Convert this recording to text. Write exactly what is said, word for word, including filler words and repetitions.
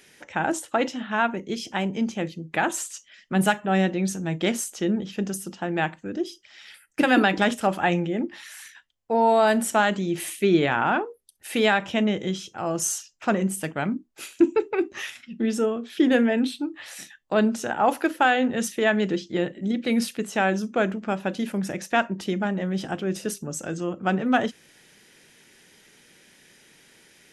Podcast. Heute habe ich einen Interviewgast. Man sagt neuerdings immer Gästin. Ich finde das total merkwürdig. Können wir mal gleich drauf eingehen. Und zwar die Fea. Fea kenne ich aus von Instagram. Wie so viele Menschen. Und aufgefallen ist Fea mir durch ihr Lieblingsspezial super duper Vertiefungsexpertenthema, nämlich Adultismus. Also wann immer ich